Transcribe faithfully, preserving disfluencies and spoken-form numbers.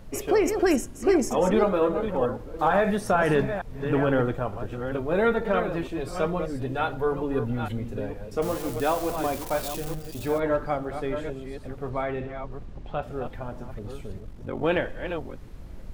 Please, please, please. I want to do it on my own report. I have decided the winner of the competition. The winner of the competition is someone who did not verbally abuse me today. Someone who dealt with my questions, enjoyed our conversations, and provided a plethora of content for the stream. The winner. I know what.